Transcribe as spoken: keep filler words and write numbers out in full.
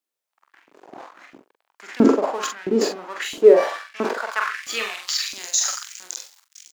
Ты так похож на Алису, ну вообще, ну ты хотя бы тему не сменяешь как-нибудь.